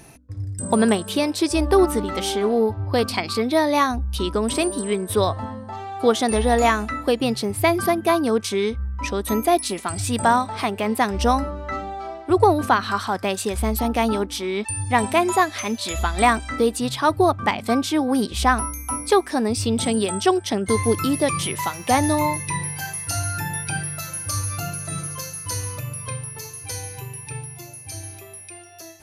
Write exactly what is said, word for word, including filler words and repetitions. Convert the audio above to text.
我们每天吃进肚子里的食物会产生热量，提供身体运作。过剩的热量会变成三酸甘油酯，储存在脂肪细胞和肝脏中。如果无法好好代谢三酸甘油酯，让肝脏含脂肪量堆积超过百分之五以上，就可能形成严重程度不一的脂肪肝哦。